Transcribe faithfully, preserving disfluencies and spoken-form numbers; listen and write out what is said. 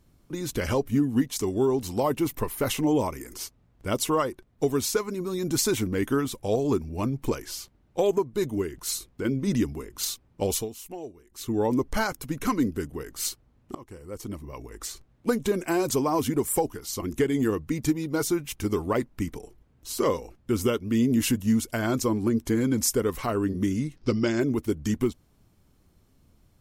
to help you reach the world's largest professional audience. That's right. Over seventy million decision makers all in one place. All the big wigs, then medium wigs. Also small wigs who are on the path to becoming big wigs. Okay, that's enough about wigs. LinkedIn Ads allows you to focus on getting your B two B message to the right people. So, does that mean you should use ads on LinkedIn instead of hiring me, the man with the deepest...